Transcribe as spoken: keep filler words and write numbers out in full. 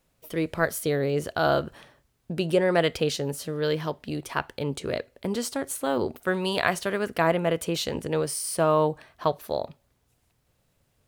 three-part series of beginner meditations to really help you tap into it. And just start slow. For me, I started with guided meditations and it was so helpful.